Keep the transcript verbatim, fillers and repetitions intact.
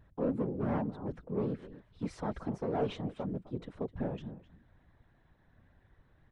Overwhelmed with grief, he sought consolation from the beautiful Persian.